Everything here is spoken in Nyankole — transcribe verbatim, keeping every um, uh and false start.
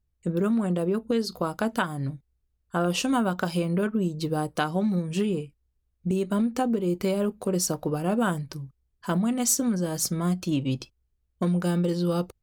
ebiro mwenda by'okwezi kwa kataano abashuma bakahenda orwigi bataaha omu nju ye biibamu tabureti ei arikukoresa kubara abantu hamwe n'esimu za simaati ibiri. Omugambirizi wa